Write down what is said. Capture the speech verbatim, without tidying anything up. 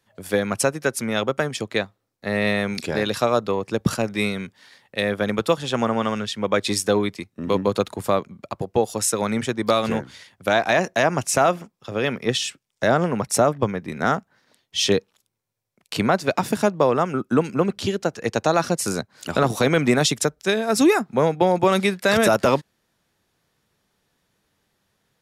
ומצאתי את עצמי הרבה פעמים שוקע, לחרדות, לפחדים, ואני בטוח שיש המון המון אנשים בבית שהזדהו איתי באותה תקופה, אפרופו חוסר אונים שדיברנו, והיה מצב, חברים, היה לנו מצב במדינה, שכמעט ואף אחד בעולם לא מכיר את התא לחץ הזה. אנחנו חיים במדינה שהיא קצת הזויה, בואו נגיד את האמת. קצת הרבה.